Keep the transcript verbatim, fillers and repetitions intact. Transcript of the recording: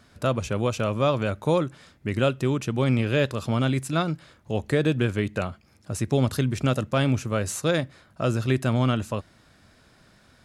אתה בשבוע שעבר, והכל בגלל תיעוד שבו היא נראית, רחמנא ליצלן, רוקדת בביתה. הסיפור מתחיל בשנת אלפיים שבע עשרה, אז החליטה מונה לפרסם